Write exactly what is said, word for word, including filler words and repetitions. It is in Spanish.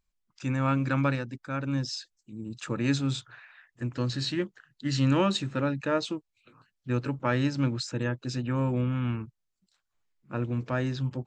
Tiene van- gran variedad de carnes y chorizos. Entonces sí, y si no, si fuera el caso de otro país, me gustaría, qué sé yo, un, algún país un poco